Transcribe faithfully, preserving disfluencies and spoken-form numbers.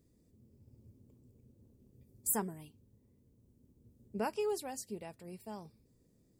Summary. Bucky was rescued after he fell.